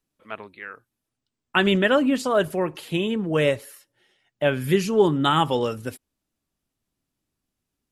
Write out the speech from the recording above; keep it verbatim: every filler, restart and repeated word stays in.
Metal Gear. I mean, Metal Gear Solid four came with a visual novel of the